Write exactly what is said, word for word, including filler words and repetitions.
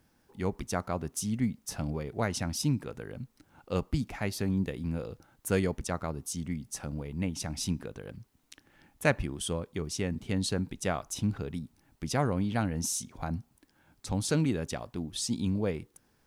有比较高的几率成为外向性格的人，而避开声音的婴儿则有比较高的几率成为内向性格的人。再比如说，有些人天生比较亲和力，比较容易让人喜欢。从生理的角度，是因为